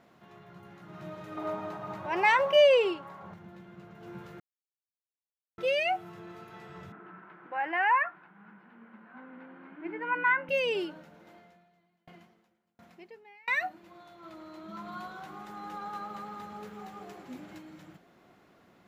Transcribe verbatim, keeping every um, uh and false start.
তোমার নাম কি? কি বলো মিঠু, তোমার নাম কি? মিঠু ম্যাম,